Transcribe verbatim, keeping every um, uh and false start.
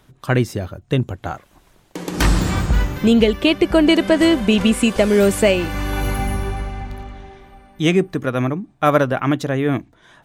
கடைசியாக தென்பட்டார். நீங்கள் கேட்டுக்கொண்டிருப்பது பிபிசி தமிழோசை. எகிப்து பிரதமரும் அவரது அமைச்சரையும்